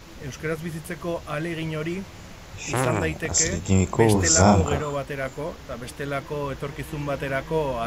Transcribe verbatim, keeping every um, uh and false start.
euskaraz bizitzeko ahalegin hori izan daiteke bestelako gero baterako, eta bestelako etorkizun baterako